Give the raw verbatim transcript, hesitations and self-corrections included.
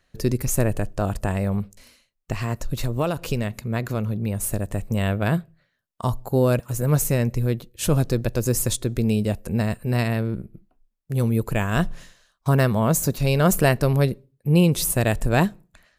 Tűnik a szeretettartályom. Tehát, hogyha valakinek megvan, hogy mi a szeretet nyelve, akkor az nem azt jelenti, hogy soha többet az összes többi négyet ne, ne nyomjuk rá, hanem az, hogyha én azt látom, hogy nincs szeretve,